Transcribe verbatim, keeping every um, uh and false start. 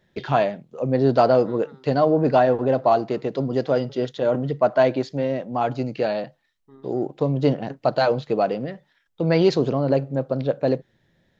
देखा है। और मेरे जो दादा हम्म वग- हम्म थे ना, वो भी गाय वगैरह पालते थे, तो मुझे थोड़ा इंटरेस्ट है और मुझे पता है कि इसमें मार्जिन क्या है। हम्म तो तो मुझे पता है उसके बारे में। तो मैं ये सोच रहा हूँ, लाइक मैं पंद्रह पहले